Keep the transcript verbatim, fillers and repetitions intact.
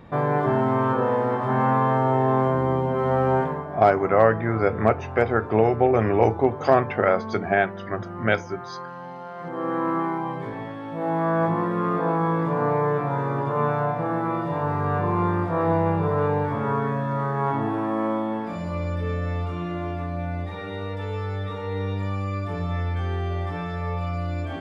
I would argue that much better global and local contrast enhancement methods